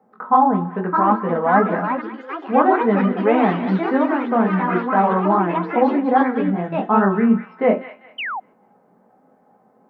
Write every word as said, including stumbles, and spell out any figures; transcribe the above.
calling for the prophet Elijah. One of them ran and filled a sponge with sour wine, holding it up to him on a reed stick.